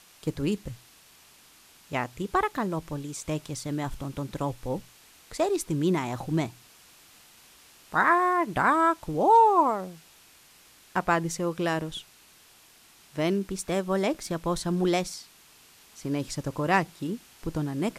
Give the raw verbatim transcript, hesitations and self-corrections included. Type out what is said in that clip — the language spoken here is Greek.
και του είπε «Γιατί παρακαλώ πολύ στέκεσαι με αυτόν τον τρόπο, ξέρεις τι μήνα έχουμε?» «Παντακουόρ», απάντησε ο γλάρος. «Δεν πιστεύω λέξη από όσα μου λες», συνέχισε το κοράκι που τον ανέκανε